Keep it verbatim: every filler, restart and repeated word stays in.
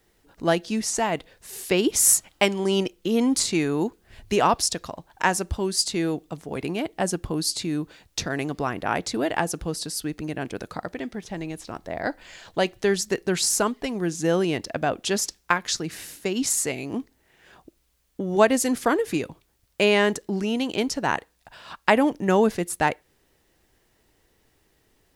like you said, face and lean into the obstacle as opposed to avoiding it, as opposed to turning a blind eye to it, as opposed to sweeping it under the carpet and pretending it's not there. Like there's the, there's something resilient about just actually facing what is in front of you and leaning into that. I don't know if it's that